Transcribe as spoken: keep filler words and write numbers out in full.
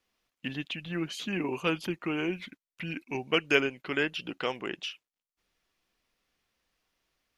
Il étudie aussi au Ramsay College puis au Magdalen College de Cambridge.